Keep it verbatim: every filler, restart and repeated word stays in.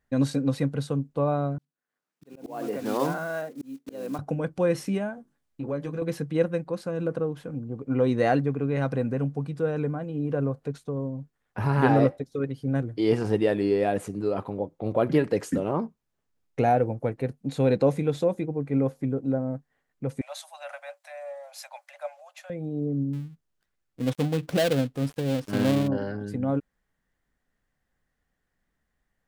No, se- no siempre son todas de la misma iguales, ¿no? calidad y, y además como es poesía, igual yo creo que se pierden cosas en la traducción. Yo- lo ideal yo creo que es aprender un poquito de alemán y ir a los textos, viendo Ah, los eh, textos originales. y eso sería lo ideal, sin dudas, con, cu- con cualquier texto, ¿no? Claro, con cualquier, sobre todo filosófico, porque los, filo- la- los filósofos de repente se complican mucho y, y no son muy claros, entonces si no, si no Ah,